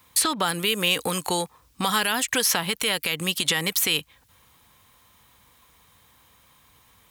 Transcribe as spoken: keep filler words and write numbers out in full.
سو بانوے میں ان کو مہاراشٹر ساہتیہ اکیڈمی کی جانب سے